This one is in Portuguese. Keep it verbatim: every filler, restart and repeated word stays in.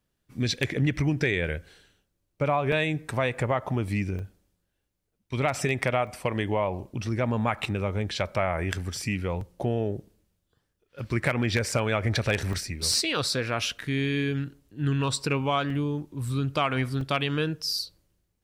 Mas a, a minha pergunta era, para alguém que vai acabar com uma vida, poderá ser encarado de forma igual o desligar uma máquina de alguém que já está irreversível com aplicar uma injeção em alguém que já está irreversível? Sim, ou seja, acho que no nosso trabalho, voluntário ou involuntariamente,